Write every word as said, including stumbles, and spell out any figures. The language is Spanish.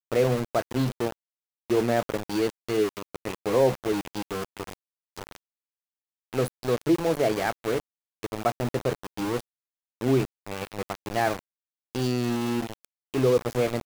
compré un cuadrito, yo me aprendí este, el joropo y, y los, los, los ritmos de allá, pues, que son bastante percutivos, uy, me, me fascinaron. Y, y luego, pues, obviamente